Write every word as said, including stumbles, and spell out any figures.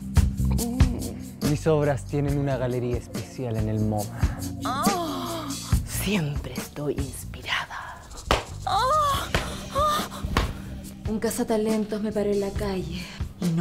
Mis obras tienen una galería especial en el MoMA. Oh, siempre estoy inspirada. Oh, oh. Un cazatalentos me paró en la calle.